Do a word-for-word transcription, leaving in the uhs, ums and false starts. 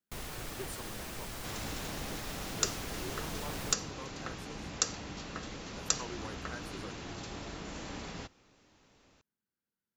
get some of that focus. Because you learn a lot of things about taxes. That's probably why taxes are